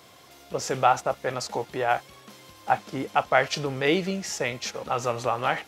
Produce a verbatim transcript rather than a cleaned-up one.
você basta apenas copiar aqui a parte do Maven Central. Nós vamos lá no, ar